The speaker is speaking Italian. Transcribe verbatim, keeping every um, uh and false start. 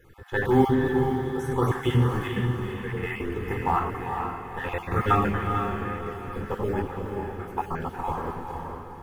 Cioè tu queste cose qui non le vedi tutte quante, eh, programmi, tutto quello che fa la cosa.